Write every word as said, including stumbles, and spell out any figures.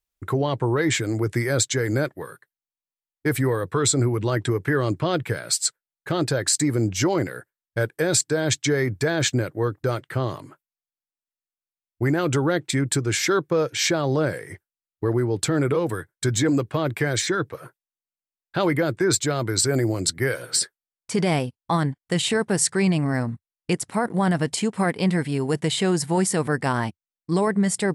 cooperation with the S J Network. If you are a person who would like to appear on podcasts, contact Stephen Joyner at s j network dot com. We now direct you to the Sherpa Chalet, where we will turn it over to Jim the Podcast Sherpa. How he got this job is anyone's guess. Today, on The Sherpa Screening Room, it's part one of a two-part interview with the show's voiceover guy, Lord Mister